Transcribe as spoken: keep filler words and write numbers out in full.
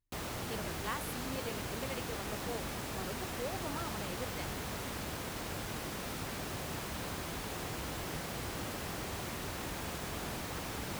என்னோட class senior என்னை கிண்டலடிக்க வந்தப்போ நான் ரொம்ப கோபமா அவனை எதிர்த்தேன்.